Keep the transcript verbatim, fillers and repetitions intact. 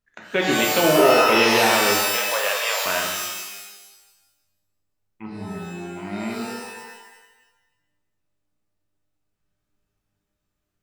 ก็อยู่ในตู้ไปยาวๆเลยใช่ไหมกว่าจะอันนี้ออกมาอืม